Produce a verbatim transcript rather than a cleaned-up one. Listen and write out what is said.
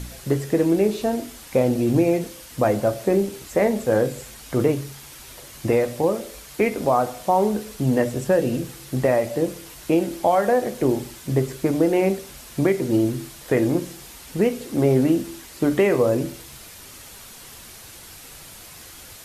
discrimination can be made by the film censors today. Therefore, it was found necessary that in order to discriminate between films which may be suitable